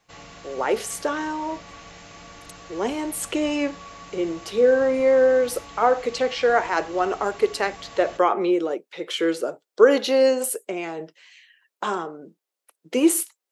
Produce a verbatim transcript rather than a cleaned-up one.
lifestyle, landscape, interiors, architecture. I had one architect that brought me like pictures of bridges, and um, these